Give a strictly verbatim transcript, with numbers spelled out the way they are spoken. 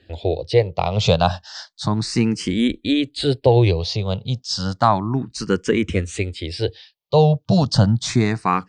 火箭当选啊，从星期一一直都有新闻，一直到录制的这一天星期四都不曾缺乏